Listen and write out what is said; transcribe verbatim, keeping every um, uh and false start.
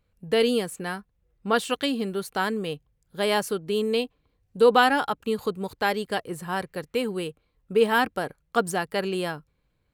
دریں اثنا، مشرقی ہندوستان میں غیاث الدین نے دوبارہ اپنی خود مختاری کا اظہار کرتے ہوئے بہار پر قبضہ کر لیا۔